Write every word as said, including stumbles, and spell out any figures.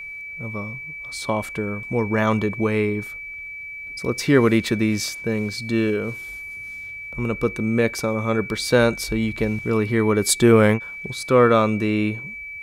of a, a softer, more rounded wave. So let's hear what each of these things do. I'm going to put the mix on one hundred percent so you can really hear what it's doing. We'll start on the